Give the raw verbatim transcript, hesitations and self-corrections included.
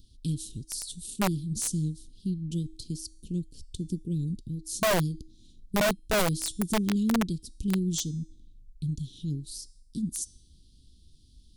efforts to free himself, he dropped his clock to the ground outside when it burst with a loud explosion and the house instantly